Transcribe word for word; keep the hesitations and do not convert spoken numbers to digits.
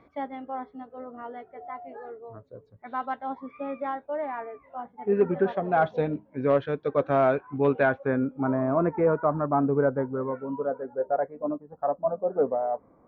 সাথে আমি পড়াশোনা করব, ভালো একটা চাকরি করব। আচ্ছা আচ্ছা। আর বাবাটা অসুস্থ হয়ে যাওয়ার পরে আর পড়াশোনা। এই যে ভিডিওর সামনে আসছেন, এই যে অসত্য কথা বলতে আসছেন, মানে অনেকে হয়তো আপনার বান্ধবীরা দেখবে বা বন্ধুরা দেখবে, তারা কি কোনো কিছু খারাপ মনে করবে বা